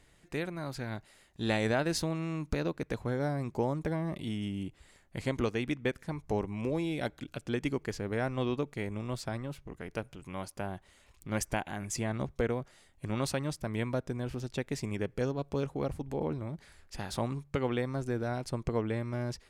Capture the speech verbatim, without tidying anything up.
eterna, o sea, la edad es un pedo que te juega en contra. Y ejemplo, David Beckham, por muy atlético que se vea, no dudo que en unos años, porque ahorita pues no está no está anciano, pero en unos años también va a tener sus achaques y ni de pedo va a poder jugar fútbol, ¿no? O sea, son problemas de edad, son problemas